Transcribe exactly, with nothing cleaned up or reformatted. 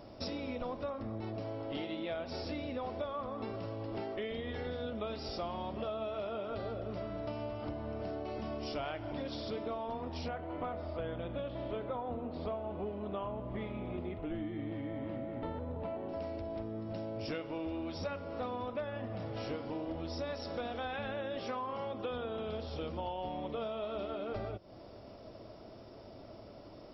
Si longtemps, il y a si longtemps, il me semble, chaque seconde, chaque parcelle de seconde sans vous n'en finit plus. Je vous attendais, je vous espérais, gens de ce monde.